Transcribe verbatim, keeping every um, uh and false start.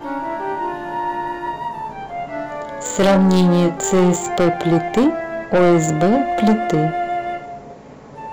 Сравнение цэ эс пэ плиты, о эс бэ плиты.